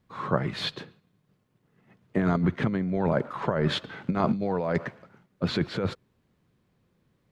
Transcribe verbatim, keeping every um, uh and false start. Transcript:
Christ. And I'm becoming more like Christ, not more like a successful